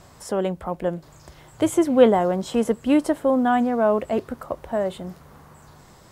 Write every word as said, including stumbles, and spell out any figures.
soiling problem. This is Willow, and she's a beautiful nine-year-old apricot Persian.